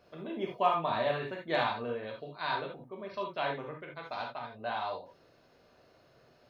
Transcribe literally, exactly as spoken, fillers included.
มันไม่มีความหมายอะไรสักอย่างเลยผมอ่านแล้วผมก็ไม่เข้าใจเหมือนมันเป็นภาษาต่างดาว